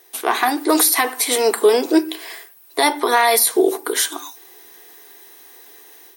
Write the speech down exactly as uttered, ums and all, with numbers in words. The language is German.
Aus verhandlungstaktischen Gründen der Preis hochgeschraubt.